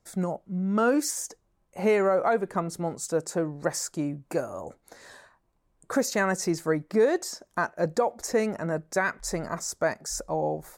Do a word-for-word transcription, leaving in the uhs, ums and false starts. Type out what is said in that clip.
if not most, hero overcomes monster to rescue girl. Christianity is very good at adopting and adapting aspects of